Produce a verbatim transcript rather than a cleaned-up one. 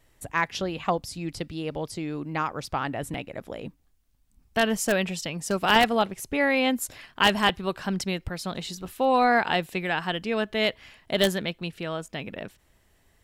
actually helps you to be able to not respond as negatively. That is so interesting. So if I have a lot of experience, I've had people come to me with personal issues before, I've figured out how to deal with it, it doesn't make me feel as negative.